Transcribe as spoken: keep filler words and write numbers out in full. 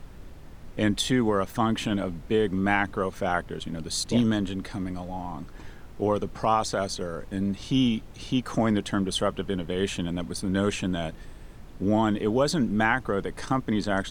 and two were a function of big macro factors, you know, the steam yeah. engine coming along or the processor. And he he coined the term disruptive innovation, and that was the notion that, one, it wasn't macro, that companies actually